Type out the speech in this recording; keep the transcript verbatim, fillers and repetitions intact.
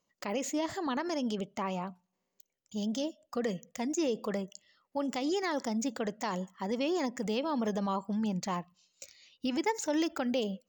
கடைசியாக மனமிறங்கி விட்டாயா? எங்கே கொடு, கஞ்சியை கொடு. உன் கையினால் கஞ்சி கொடுத்தால் அதுவே எனக்கு தேவாமிர்தமாகும் என்றார். இவ்விதம் சொல்லிக்கொண்டே